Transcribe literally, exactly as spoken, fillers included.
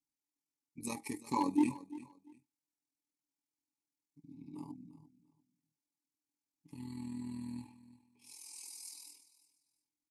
Zack e Cody? No, no, no. Mm.